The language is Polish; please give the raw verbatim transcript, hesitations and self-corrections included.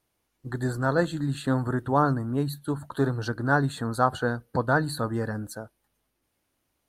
"Gdy znaleźli się w rytualnym miejscu, w którym żegnali się zawsze, podali sobie ręce."